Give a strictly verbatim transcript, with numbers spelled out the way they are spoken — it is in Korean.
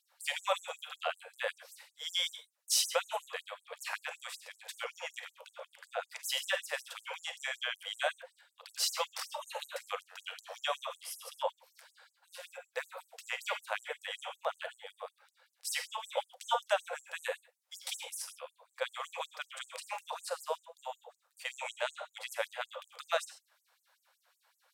일본 분들도 많은데 이 지방으로 정도 작은 도시들 젊은이들이 보니까 그 지자체 젊은이들을 위한 지역 부동산 같은 걸 운영하고 있어서 내가 대기업 가격대 이런 건 아니에요. 지금이 없었다 하는데 이게 있어요. 그러니까 이런 것들을 좀 참고하셔서 또 비용이나 우리 자기하고 좀 하시